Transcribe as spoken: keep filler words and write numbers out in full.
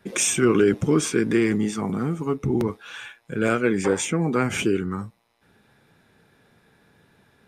Sur les procédés mis en œuvre pour la réalisation d'un film.